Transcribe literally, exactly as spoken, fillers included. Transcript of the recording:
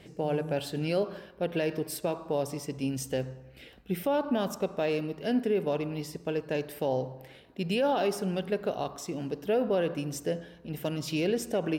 munisipale personeel wat lei tot swak basiese dienste. Privaat maatskappye moet intree waar die munisipaliteit val. Die D A eis onmiddellike aksie om betroubare dienste en finansiële stabiliteit